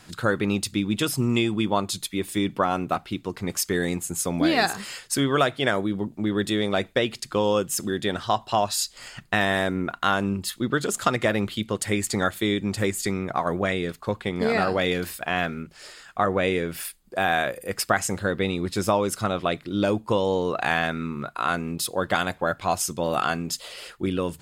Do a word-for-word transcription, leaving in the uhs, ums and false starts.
Kirby need to be, we just knew we wanted to be a food brand that people can experience in some ways. Yeah. So we were like, you know, we were we were doing like baked goods, we were doing a hot pot, um, and we were just kind of getting people tasting our food and tasting our way of cooking yeah. and our way of um our way of uh expressing Caribini, which is always kind of like local um and organic where possible. And we love